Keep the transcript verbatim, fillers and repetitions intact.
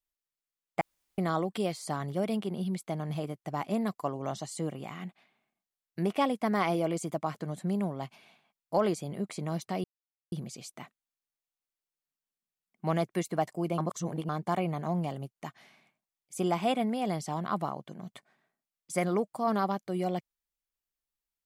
Tarinaa lukiessaan joidenkin ihmisten on heitettävä ennakkoluulonsa syrjään. Mikäli tämä ei olisi tapahtunut minulle, olisin yksi noista ihmisistä. Monet pystyvät kuitenkin suunnimaan tarinan ongelmitta, sillä heidän mielensä on avautunut. Sen lukko on avattu jollekin